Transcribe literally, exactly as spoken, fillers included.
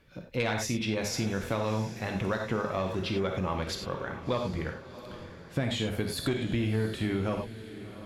A I C G S Senior Fellow and Director of the Geoeconomics Program. Welcome, Peter. Thanks, Jeff. It's good to be here to help